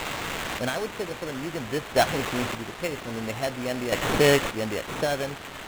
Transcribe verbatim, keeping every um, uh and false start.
And I would say that for them, Mugen, this definitely seems to be the case. I mean, they had the N D X six, the N D X seven,